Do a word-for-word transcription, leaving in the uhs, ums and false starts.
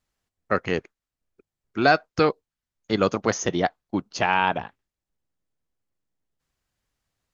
Ok, plato. El otro pues sería cuchara.